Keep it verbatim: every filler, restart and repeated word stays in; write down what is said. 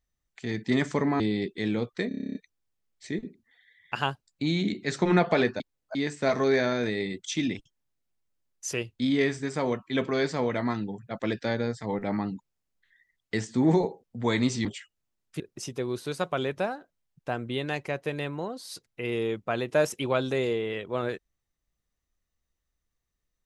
que tiene forma de elote, ¿sí? Ajá, Y es como una paleta y está rodeada de chile sí. y es de sabor, y lo probé de sabor a mango. La paleta era de sabor a mango. Estuvo buenísimo. Fi- Si te gustó esa paleta, también acá tenemos eh, paletas igual de, bueno,